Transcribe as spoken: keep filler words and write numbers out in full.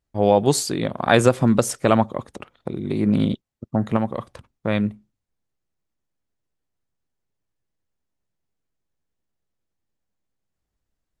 هو بص، عايز افهم بس كلامك اكتر، خليني افهم كلامك اكتر، فاهمني؟